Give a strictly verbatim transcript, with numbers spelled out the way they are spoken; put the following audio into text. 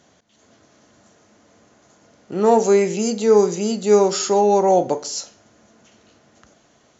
новые видео видео шоу робокс